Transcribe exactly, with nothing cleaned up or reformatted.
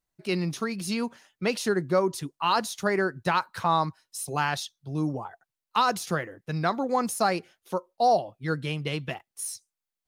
and intrigues you, make sure to go to oddstrader.com slash Blue Wire. OddsTrader, the number one site for all your game day bets.